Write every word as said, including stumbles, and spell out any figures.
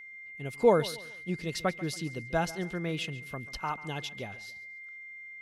And of course, you can expect to receive the best information from top-notch guests.